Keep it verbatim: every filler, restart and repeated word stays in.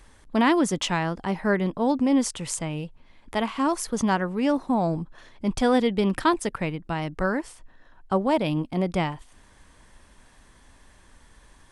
When I was a child, I heard an old minister say that a house was not a real home until it had been consecrated by a birth, a wedding, and a death.